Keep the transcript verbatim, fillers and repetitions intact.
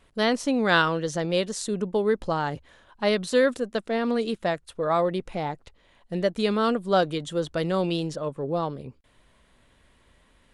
Glancing round as I made a suitable reply, I observed that the family effects were already packed, and that the amount of luggage was by no means overwhelming.